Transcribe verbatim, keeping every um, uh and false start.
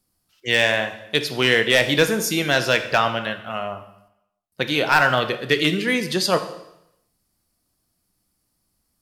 Yeah, it's weird. Yeah, he doesn't seem as like dominant. Uh, like yeah, I don't know. The, the injuries just are